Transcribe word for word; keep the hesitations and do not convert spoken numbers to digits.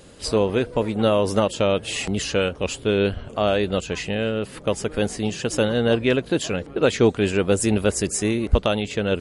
Podstawowych powinna oznaczać niższe koszty, a jednocześnie w konsekwencji niższe ceny energii elektrycznej. Nie da się ukryć, że bez inwestycji potanić energię